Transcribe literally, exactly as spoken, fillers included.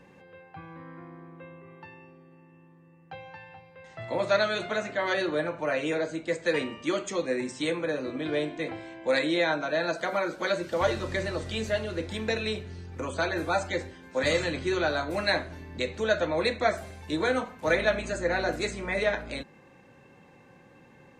¿Cómo están, amigos, perras y caballos? Bueno, por ahí ahora sí que este veintiocho de diciembre de dos mil veinte, por ahí andaré en las cámaras de Espuelas y Caballos, lo que es en los quince años de Kimberly Rosales Vázquez, por ahí en el ejido La Laguna de Tula, Tamaulipas. Y bueno, por ahí la misa será a las diez y media en